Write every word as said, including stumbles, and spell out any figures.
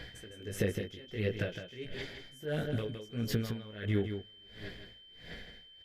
седемдесет и четири етаж три за Българско национално радио.